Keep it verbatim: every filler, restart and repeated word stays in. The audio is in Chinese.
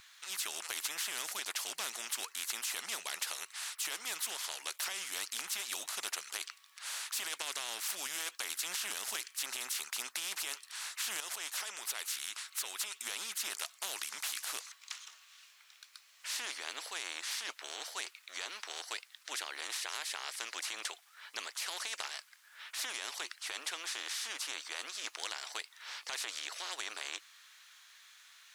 一九北京世园会的筹办工作已经全面完成，全面做好了开园迎接游客的准备。系列报道赴约北京世园会，今天请听第一篇：世园会开幕在即，走进园艺界的奥林匹克。世园会、世博会、园博会，不少人傻傻分不清楚。那么敲黑板，世园会全称是世界园艺博览会，它是以花为媒。